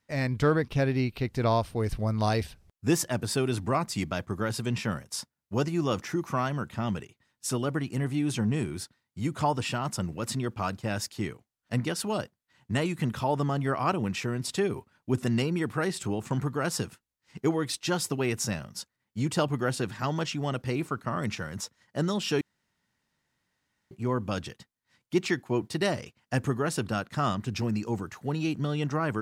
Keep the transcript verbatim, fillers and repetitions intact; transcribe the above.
And Dermot Kennedy kicked it off with One Life. This episode is brought to you by Progressive Insurance. Whether you love true crime or comedy, celebrity interviews or news, you call the shots on what's in your podcast queue. And guess what? Now you can call them on your auto insurance too with the Name Your Price tool from Progressive. It works just the way it sounds. You tell Progressive how much you want to pay for car insurance, and they'll show you your budget. Get your quote today at progressive dot com to join the over twenty-eight million drivers